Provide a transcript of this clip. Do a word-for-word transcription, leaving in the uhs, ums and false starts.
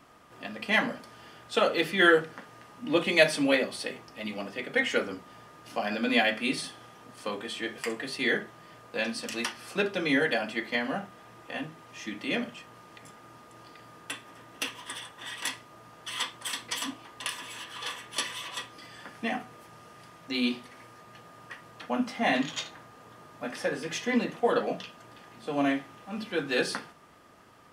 and the camera. So if you're looking at some whales, say, and you want to take a picture of them, find them in the eyepiece, focus your focus here, then simply flip the mirror down to your camera and shoot the image. Okay. Now, the one ten, like I said, is extremely portable. So when I unthread this,